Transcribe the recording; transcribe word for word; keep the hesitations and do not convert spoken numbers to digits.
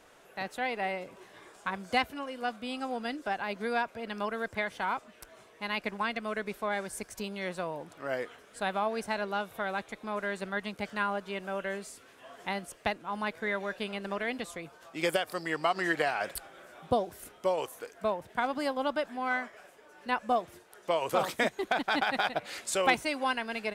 That's right. I I definitely love being a woman, but I grew up in a motor repair shop, and I could wind a motor before I was sixteen years old. Right. So I've always had a love for electric motors, emerging technology in motors, and spent all my career working in the motor industry. You get that from your mom or your dad? Both. Both. Both. Probably a little bit more, not both. Both, both. Okay. So if I say one, I'm going to get